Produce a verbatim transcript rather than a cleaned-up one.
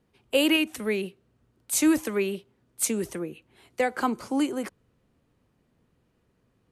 eight eight three, two three two three. They're completely